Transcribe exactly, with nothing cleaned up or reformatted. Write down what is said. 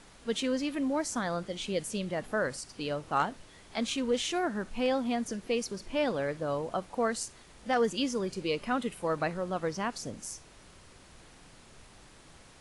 But she was even more silent than she had seemed at first, Theo thought, and she was sure her pale, handsome face was paler, though, of course, that was easily to be accounted for by her lover's absence.